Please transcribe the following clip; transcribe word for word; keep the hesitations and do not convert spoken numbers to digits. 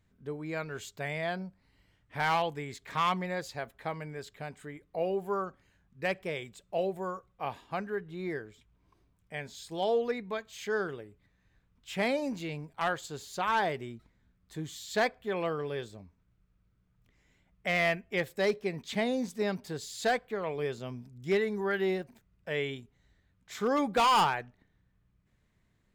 Do we understand how these communists have come in this country over decades, over a hundred years, and slowly but surely changing our society to secularism? And if they can change them to secularism, getting rid of a true God,